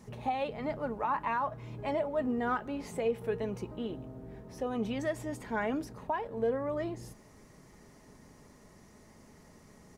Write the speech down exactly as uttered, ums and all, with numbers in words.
decay and it would rot out and it would not be safe for them to eat. So in Jesus' times, quite literally,